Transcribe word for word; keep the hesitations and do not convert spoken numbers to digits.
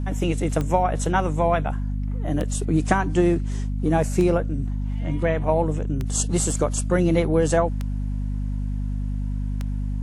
I think it's, it's a vi it's another Viber, and it's you can't do, you know, feel it and, and grab hold of it, and this has got spring in it, whereas our